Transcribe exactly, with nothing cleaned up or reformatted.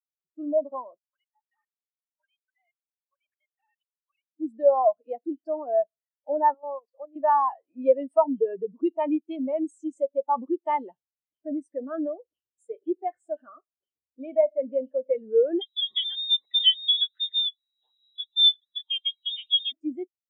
Tout le monde rentre. Tous dehors. Il y a tout le temps, euh, on avance, on y va. Il y avait une forme de, de brutalité, même si c'était pas brutal. Tandis que maintenant, c'est hyper serein. Les bêtes, elles viennent quand elles veulent.